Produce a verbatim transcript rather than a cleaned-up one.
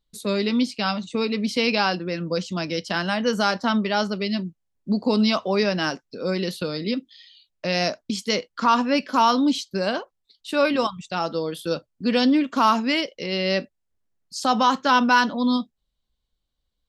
söylemişken şöyle bir şey geldi benim başıma geçenlerde. Zaten biraz da beni bu konuya o yöneltti, öyle söyleyeyim. Ee, işte kahve kalmıştı. Şöyle olmuş daha doğrusu. Granül kahve, e, sabahtan ben onu